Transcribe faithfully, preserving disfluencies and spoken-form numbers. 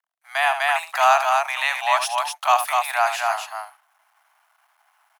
ਮੈਂ ਆਪਣੀ ਕਾਰ ਮਿਲੇ ਵਾਸ਼ ਤੋਂ ਕਾਫੀ ਨਿਰਾਸ਼ ਹਾਂ।